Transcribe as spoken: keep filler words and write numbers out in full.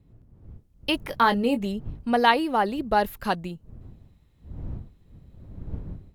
ਇੱਕ ਆਨੇ ਦੀ ਮਲਾਈ ਵਾਲੀ ਬਰਫ਼ ਖਾਧੀ.